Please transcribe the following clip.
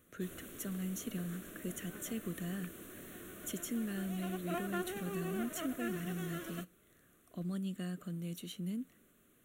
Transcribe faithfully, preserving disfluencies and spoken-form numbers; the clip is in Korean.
불특정한 시련 그 자체보다 지친 마음을 위로해 주러 나온 친구의 말 한마디, 어머니가 건네주시는